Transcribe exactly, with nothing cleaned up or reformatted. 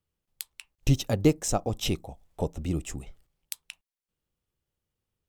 Tich adek sa ochiko koth biro chwe.